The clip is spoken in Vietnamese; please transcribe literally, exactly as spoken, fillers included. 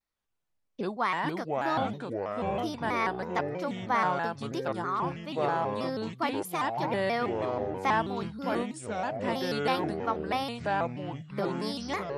Hiệu quả cực hơn khi mà mình tập trung vào từng chi tiết nhỏ, ví dụ như khuấy sáp cho đều và mùi hương hay đan từng vòng len tự nhiên á.